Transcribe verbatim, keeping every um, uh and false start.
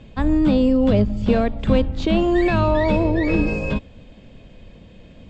Honey, with your twitching nose.